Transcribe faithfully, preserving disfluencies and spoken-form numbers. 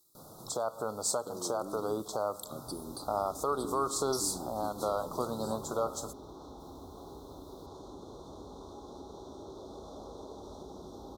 chapter. In the second chapter, they each have uh, thirty verses, and uh, including an introduction.